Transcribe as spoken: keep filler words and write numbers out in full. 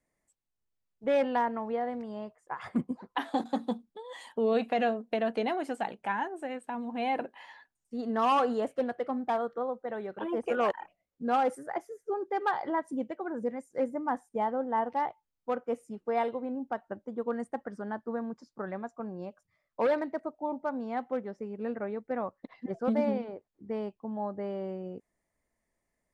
De la novia de mi ex. Ah, Uy, pero, pero tiene muchos alcances esa mujer. sí, no, y es que no te he contado todo, pero yo creo Ay, que eso qué lo... mal. No, ese es, ese es un tema, la siguiente conversación es, es demasiado larga porque sí fue algo bien impactante. Yo con esta persona tuve muchos problemas con mi ex. Obviamente fue culpa mía por yo seguirle el rollo, pero eso de, de como de